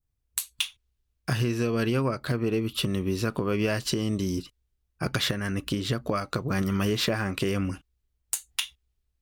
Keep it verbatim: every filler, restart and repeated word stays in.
Ah'eizooba ry'orwakabiri ebicu nibiija kuba byakyendeire akashana nikiija kwaka bwanyima y'eshaaha nk'emwe.